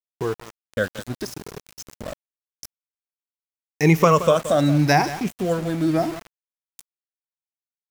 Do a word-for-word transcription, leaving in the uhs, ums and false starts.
for characters with disabilities as well. Any final thoughts on that before we move on?